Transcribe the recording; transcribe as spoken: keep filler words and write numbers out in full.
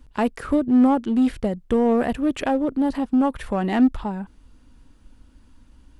I could not leave that door at which I would not have knocked for an empire.